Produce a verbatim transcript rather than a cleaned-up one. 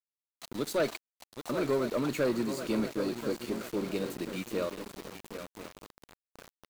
Looks like I'm gonna go over. I'm gonna try to do this gimmick really quick here before we get into the detail.